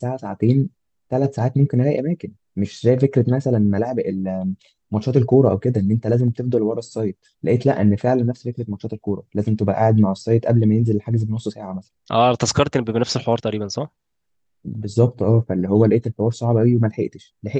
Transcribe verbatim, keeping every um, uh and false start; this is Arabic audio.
ساعه ساعتين ثلاث ساعات ممكن الاقي اماكن. مش زي فكره مثلا ملاعب ال- ماتشات الكوره او كده، ان انت لازم تفضل ورا السايت. لقيت لا، ان فعلا نفس فكره ماتشات الكوره لازم تبقى قاعد مع السايت قبل ما ينزل الحجز بنص ساعه مثلا. اه تذكرتني بنفس الحوار تقريبا، صح؟ بالظبط اه. فاللي هو لقيت الحوار صعب قوي وما لحقتش.